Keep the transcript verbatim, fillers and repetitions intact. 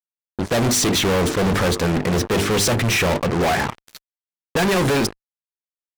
the seventy-six-year-old former president in his bid for a second shot at the White House. Danielle Vince